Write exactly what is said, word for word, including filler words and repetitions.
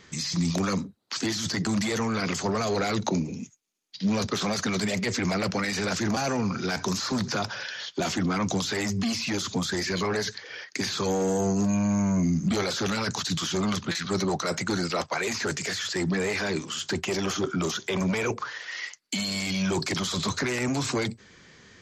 y sin ninguna... Fíjese usted que hundieron la reforma laboral con unas personas que no tenían que firmar la ponencia, la firmaron, la consulta la firmaron con seis vicios, con seis errores que son violaciones a la Constitución y los principios democráticos de transparencia, ética. Si usted me deja, si usted quiere los, los enumero. Y lo que nosotros creemos fue